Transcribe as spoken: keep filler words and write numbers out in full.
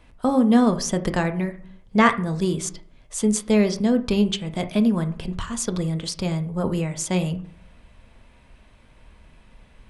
"Oh, no," said the gardener, "not in the least, since there is no danger that anyone can possibly understand what we are saying."